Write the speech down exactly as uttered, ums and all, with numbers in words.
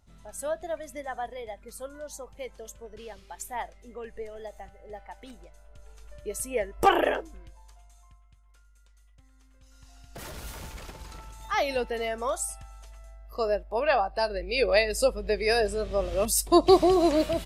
Pasó a través de la barrera que solo los objetos podrían pasar y golpeó la, la capilla. Y así el ¡prrrm! Ahí lo tenemos. Joder, pobre avatar de Mew, eh. Eso debió de ser doloroso.